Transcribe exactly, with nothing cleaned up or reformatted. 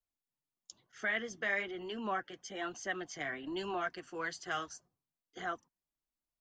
Fred is buried in New Market Town Cemetery, New Market, Forest Health, Health